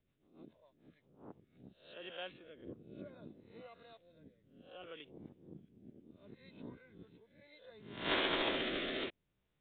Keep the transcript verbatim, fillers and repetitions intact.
अरे बैल सीधा कर ये अपने आप हो जाएगा। चल बड़ी अरे छोटे छोटे नहीं चाहिए।